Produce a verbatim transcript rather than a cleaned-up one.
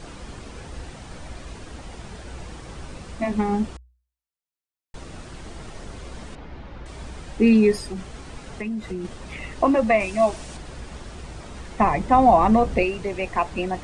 Aham. Isso, entendi. Ô, meu bem, ó, tá, então, ó, anotei D V Catena